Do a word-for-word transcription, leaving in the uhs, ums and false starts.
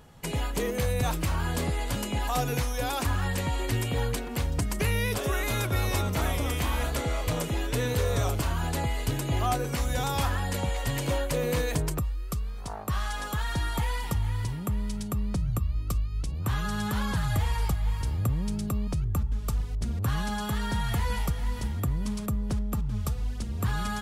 Yeah. Hallelujah. Victory, victory. Yeah. Hallelujah. Yeah.